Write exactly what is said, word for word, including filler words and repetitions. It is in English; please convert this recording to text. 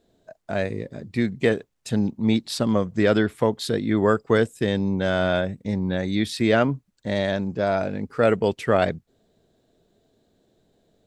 I do get to meet some of the other folks that you work with in uh, in uh, U C M, and uh, an incredible tribe.